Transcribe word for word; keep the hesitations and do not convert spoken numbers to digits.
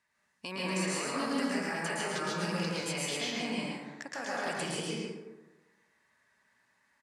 Именно сегодня вы, как отец, должны принять решение, которое определит